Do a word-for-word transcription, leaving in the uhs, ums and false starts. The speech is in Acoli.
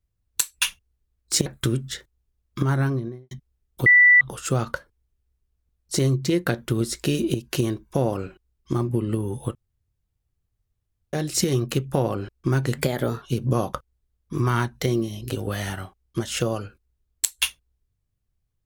Cing atuc ma rangine ocwak, ceng tye ka tuc ki i kin pol ma bulu, cal ceng ki pol ma kiketo i bok ma tenge kiwero macol.